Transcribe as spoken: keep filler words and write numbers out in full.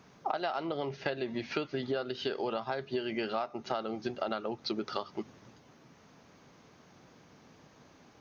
Alle anderen Fälle wie vierteljährliche oder halbjährige Ratenzahlungen sind analog zu betrachten.